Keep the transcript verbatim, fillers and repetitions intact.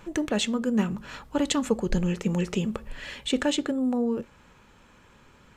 întâmpla și mă gândeam, oare ce am făcut în ultimul timp? Și ca și când mă